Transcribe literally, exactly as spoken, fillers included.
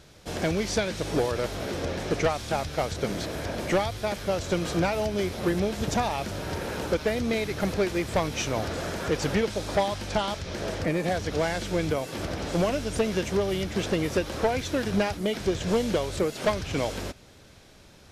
and we sent it to Florida to Drop Top Customs. Drop Top Customs not only removed the top, but they made it completely functional. It's a beautiful cloth top, and it has a glass window. And one of the things that's really interesting is that Chrysler did not make this window so it's functional.